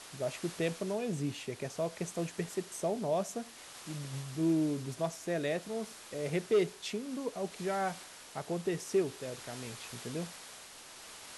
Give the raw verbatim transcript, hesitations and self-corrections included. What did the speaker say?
Eu acho que o tempo não existe, é que é só questão de percepção nossa e do, dos nossos elétrons é, repetindo ao que já aconteceu, teoricamente, entendeu?